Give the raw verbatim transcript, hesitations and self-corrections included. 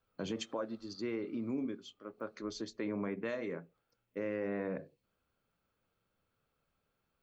A gente pode dizer em números, para que vocês tenham uma ideia, é,